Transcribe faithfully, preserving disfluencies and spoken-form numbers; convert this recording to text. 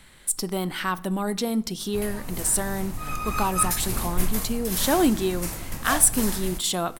to then have the margin to hear and discern what God is actually calling you to and showing you, asking you to show up